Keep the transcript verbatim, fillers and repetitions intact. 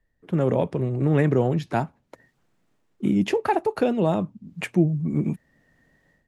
na Europa, não, não lembro onde, tá? E tinha um cara tocando lá, tipo,